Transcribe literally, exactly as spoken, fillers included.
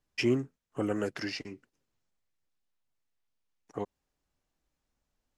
جين ولا النيتروجين؟ هو